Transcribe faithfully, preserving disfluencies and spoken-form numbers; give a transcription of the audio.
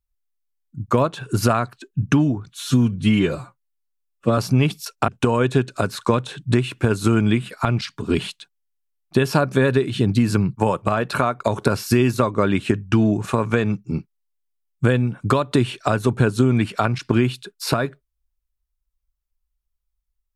Gott sagt du zu dir, was nichts bedeutet, als Gott dich persönlich anspricht. Deshalb werde ich in diesem Wortbeitrag auch das seelsorgerliche Du verwenden. Wenn Gott dich also persönlich anspricht, zeigt